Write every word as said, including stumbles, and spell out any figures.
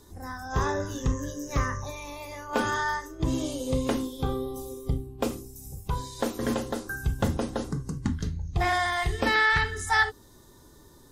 Ralali minyak ewani tenan sam